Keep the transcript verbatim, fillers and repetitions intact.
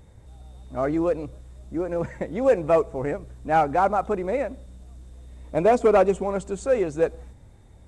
Or you wouldn't, you wouldn't, you wouldn't vote for him. Now, God might put him in. And that's what I just want us to see, is that